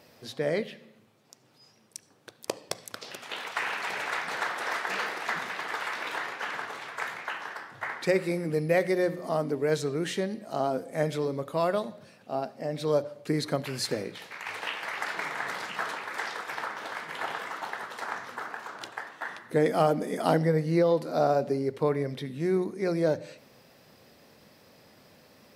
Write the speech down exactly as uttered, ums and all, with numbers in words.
the stage. Taking the negative on the resolution, uh, Angela McArdle. Uh, Angela, please come to the stage. Okay, um, I'm going to yield uh, the podium to you, Ilya.